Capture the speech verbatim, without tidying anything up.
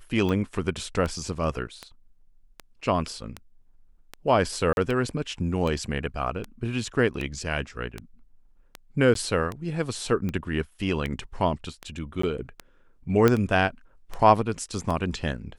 feeling for the distresses of others. Johnson. Why, sir, there is much noise made about it, but it is greatly exaggerated. No, sir, we have a certain degree of feeling to prompt us to do good. More than that, Providence does not intend.